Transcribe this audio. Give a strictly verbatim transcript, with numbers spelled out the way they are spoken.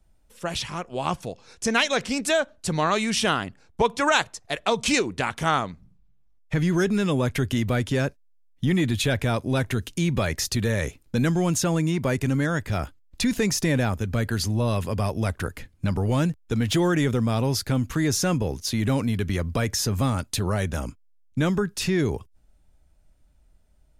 fresh hot waffle. Tonight, La Quinta, tomorrow you shine. Book direct at L Q dot com. Have you ridden an electric e-bike yet? You need to check out Lectric E-Bikes today, the number one selling e-bike in America. Two things stand out that bikers love about Lectric. Number one, the majority of their models come pre-assembled, so you don't need to be a bike savant to ride them. Number two,